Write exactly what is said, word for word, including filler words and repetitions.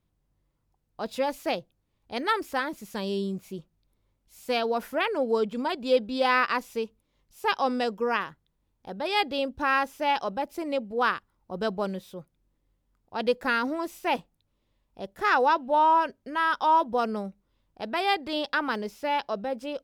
Ɔkyerɛ sɛ, ɛnam saa nsesaeɛ yi nti, sɛ wɔfrɛ no wɔ dwumadie biara ase sɛ ɔmmɛgorɔ a, ɛbɛyɛ den pa ara sɛ ɔbɛte ne bo a ɔbɛbɔ no so. Ɔde kaa ho sɛ, ɛka a wabɔ na ɔrebɔ no, ɛbɛyɛ den ama no sɛ ɔbɛgye